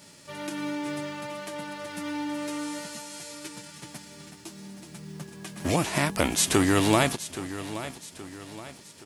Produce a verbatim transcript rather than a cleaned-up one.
What happens to your life? To your life? To your life?